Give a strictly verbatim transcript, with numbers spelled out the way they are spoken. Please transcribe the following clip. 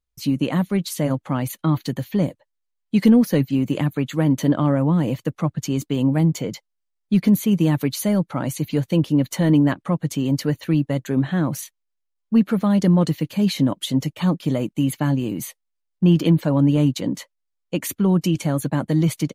you the average sale price after the flip. You can also view the average rent and R O I if the property is being rented. You can see the average sale price if you're thinking of turning that property into a three-bedroom house. We provide a modification option to calculate these values. Need info on the agent? Explore details about the listed